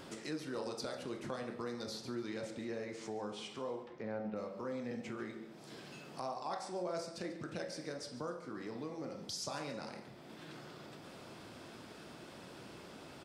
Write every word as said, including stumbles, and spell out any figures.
Israel that's actually trying to bring this through the F D A for stroke and uh, brain injury. Uh, oxaloacetate protects against mercury, aluminum, cyanide.